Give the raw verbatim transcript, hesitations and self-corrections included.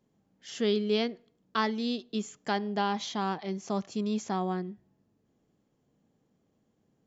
Shui Lan Ali Iskandar Shah and Surtini Sarwan